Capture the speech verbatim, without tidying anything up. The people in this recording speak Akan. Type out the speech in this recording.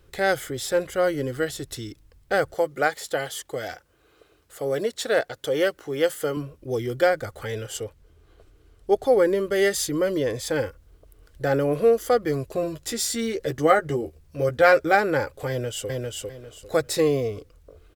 Carefree Central University ɛkɔ Black Star Square fa wani kyerɛ atɔyɛ poyɛ fam wɔ Yogaga kwan no so. Wokɔ wani mbɛyɛ sima miɛnsa dane wo ho fa benkum tisi Eduardo Modalana kwan no so. Kɔten